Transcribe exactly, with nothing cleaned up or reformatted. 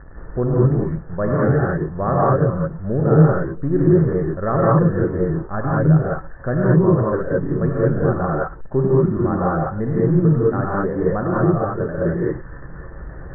பொன்முடி வயநாடு வாகனம் மூணாறு தீர்வேல் ராமகேல் அரியாலா கண்ணூர் மாவட்டத்தில் வைத்திருந்தா கொடிமாலா நெல்லை ஆகிய மலைவாசல்கள்